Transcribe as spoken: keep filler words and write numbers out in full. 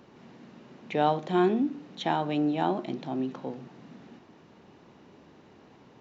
Joel Tan Chay Weng Yew and Tommy Koh